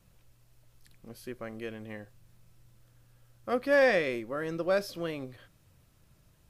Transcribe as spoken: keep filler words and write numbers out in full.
Let's see if I can get in here. Okay, we're in the West Wing.